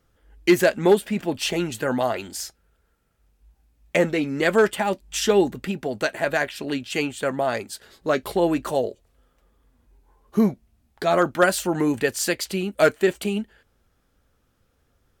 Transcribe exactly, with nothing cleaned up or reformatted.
is that most people change their minds. And they never tout, show the people that have actually changed their minds. Like Chloe Cole, who got her breasts removed at sixteen, or fifteen.